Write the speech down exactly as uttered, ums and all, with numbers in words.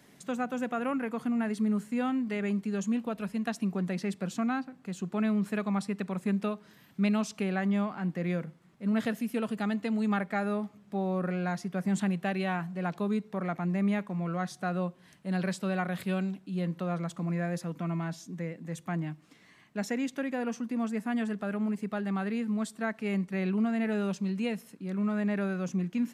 Estos datos de padrón recogen una disminución de veintidós mil cuatrocientas cincuenta y seis personas, que supone un cero coma siete por ciento menos que el año anterior. En un ejercicio, lógicamente, muy marcado por la situación sanitaria de la COVID, por la pandemia, como lo ha estado en el resto de la región y en todas las comunidades autónomas de, de España. La serie histórica de los últimos diez años del Padrón Municipal de Madrid muestra que entre el uno de enero de dos mil diez y el uno de enero de dos mil quince